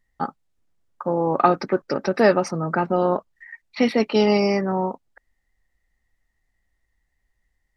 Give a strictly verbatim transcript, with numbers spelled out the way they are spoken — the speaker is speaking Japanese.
あこう、アウトプット。例えばその画像、生成系の